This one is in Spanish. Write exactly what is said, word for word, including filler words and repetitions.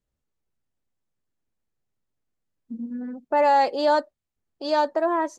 Mm, pero, ¿y, ot- y otros